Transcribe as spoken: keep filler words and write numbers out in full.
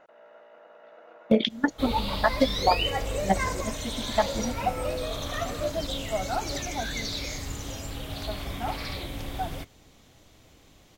El clima es continental templado, con las mayores precipitaciones en invierno.